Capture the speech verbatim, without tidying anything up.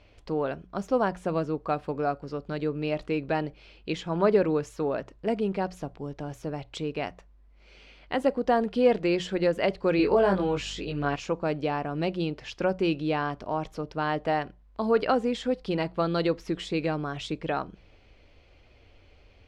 a szlovák szavazókkal foglalkozott nagyobb mértékben, és ha magyarul szólt, leginkább szapulta a szövetséget. Ezek után kérdés, hogy az egykori Olánós immár sokadjára megint stratégiát, arcot vált-e, ahogy az is, hogy kinek van nagyobb szüksége a másikra.